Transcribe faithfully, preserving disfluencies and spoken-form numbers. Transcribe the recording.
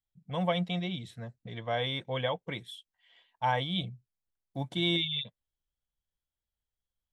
não vai entender isso, né? Ele vai olhar o preço. Aí, o que